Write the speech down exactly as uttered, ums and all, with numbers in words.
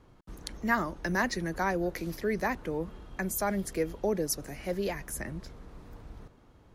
Now, imagine a guy walking through that door and starting to give orders with a heavy accent.